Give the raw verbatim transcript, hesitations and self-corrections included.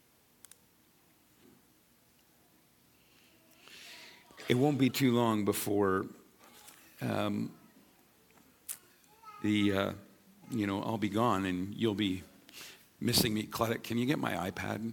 It won't be too long before um, the, uh, you know, I'll be gone and you'll be missing me. Claudette, can you get my iPad?